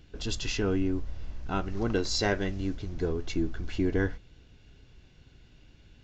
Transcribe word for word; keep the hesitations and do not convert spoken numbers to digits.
Just to show you, um, in Windows seven you can go to Computer,